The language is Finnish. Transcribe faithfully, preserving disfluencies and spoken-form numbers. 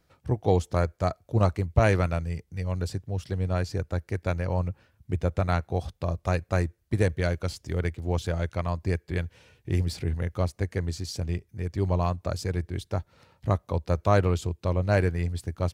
rukousta, että kunakin päivänä niin, niin on ne sitten musliminaisia tai ketä ne on, mitä tänään kohtaa, tai, tai pidempiaikaisesti joidenkin vuosien aikana on tiettyjen ihmisryhmien kanssa tekemisissä, niin, niin että Jumala antaisi erityistä rakkautta ja taidollisuutta olla näiden ihmisten kanssa